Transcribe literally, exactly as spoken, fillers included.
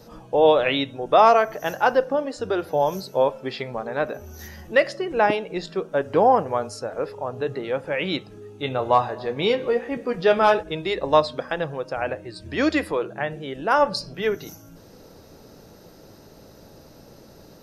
or Eid Mubarak and other permissible forms of wishing one another. Next in line is to adorn oneself on the day of Eid. Inna Allah Jameel wa yuhibbul Jamal. Indeed, Allah subhanahu wa ta'ala is beautiful and He loves beauty.